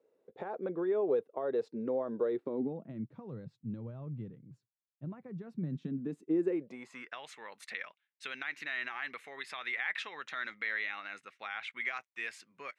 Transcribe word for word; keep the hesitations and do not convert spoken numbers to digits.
Pat McGreal with artist Norm Brayfogle and colorist Noel Giddings. And like I just mentioned, this is a D C Elseworlds tale. So in nineteen ninety-nine, before we saw the actual return of Barry Allen as the Flash, we got this book.